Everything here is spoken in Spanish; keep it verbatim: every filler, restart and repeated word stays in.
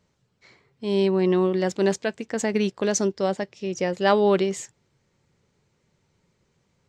Eh, bueno, las buenas prácticas agrícolas son todas aquellas labores